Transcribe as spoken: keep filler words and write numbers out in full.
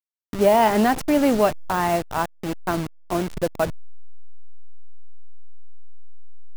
Yeah, and that's really what I've asked you to come onto the podcast